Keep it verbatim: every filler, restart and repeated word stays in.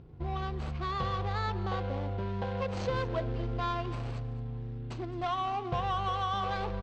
Once had a mother, it sure would be nice to know more.